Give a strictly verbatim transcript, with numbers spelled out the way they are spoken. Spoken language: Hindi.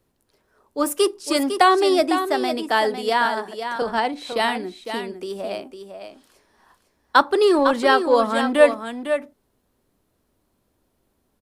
उसकी चिंता में यदि समय निकाल दिया तो हर क्षण कीमती है। अपनी ऊर्जा को हंड्रेड हंड्रेड